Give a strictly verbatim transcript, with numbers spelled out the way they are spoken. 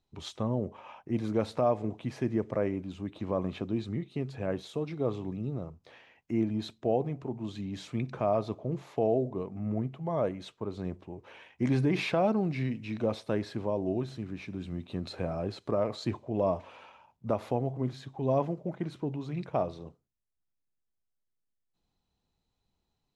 Bustão, eles gastavam o que seria para eles o equivalente a dois mil e quinhentos reais só de gasolina. Eles podem produzir isso em casa com folga muito mais. Por exemplo, eles deixaram de, de gastar esse valor, esse investir dois mil e quinhentos reais, para circular da forma como eles circulavam com o que eles produzem em casa.